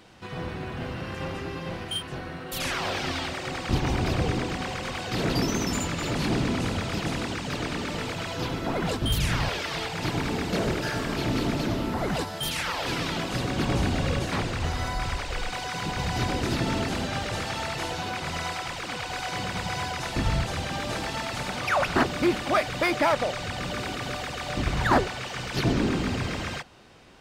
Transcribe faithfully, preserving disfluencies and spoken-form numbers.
He's quick! Be careful!